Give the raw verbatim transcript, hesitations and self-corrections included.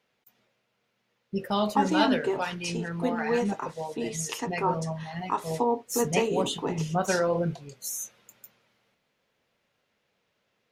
He called her mother, finding her more amicable than his megalomaniacal, snake-worshipping Mother Olympias.